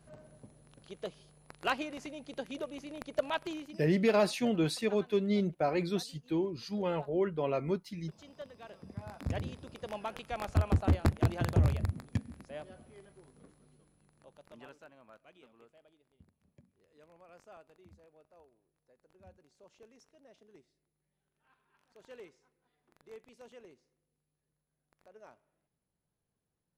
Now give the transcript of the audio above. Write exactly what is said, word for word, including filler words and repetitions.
Kita lahir di sini, kita hidup di sini, kita mati di sini. La libération de sérotonine par exocytose joue un rôle dans la motilité. Cinta negara. Jadi itu kita membangkitkan masalah-masalah yang yang dihadapi rakyat. Saya oh kata penjelasan dengan baik. Bagi saya bagi di sini. Yang Muhammad rasa tadi saya mau tahu, saya terdengar tadi sosialis ke nasionalis? Sosialis. D A P sosialis. Tak dengar?